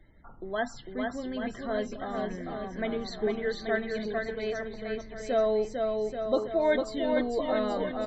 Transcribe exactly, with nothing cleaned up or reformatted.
less frequently less, because less, um, um, my new school year starting in a couple days. So, so look forward to um,